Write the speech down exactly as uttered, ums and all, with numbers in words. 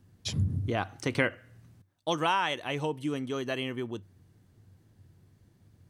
Yeah, take care. All right, I hope you enjoyed that interview with